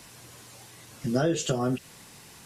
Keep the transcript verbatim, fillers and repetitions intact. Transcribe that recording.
In those times,